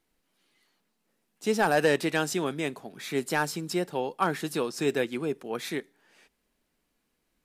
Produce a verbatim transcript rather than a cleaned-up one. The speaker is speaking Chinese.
接下来的这张新闻面孔是嘉兴街头二十九岁的一位博士。